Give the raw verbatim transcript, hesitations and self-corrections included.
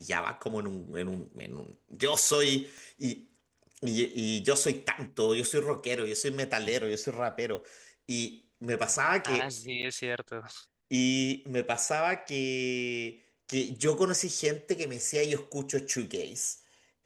ya va como en un, en un, en un- yo soy, y, y, y yo soy tanto, yo soy rockero, yo soy metalero, yo soy rapero, y me pasaba Ah, que sí, es cierto. Y me pasaba que, que yo conocí gente que me decía yo escucho shoegaze.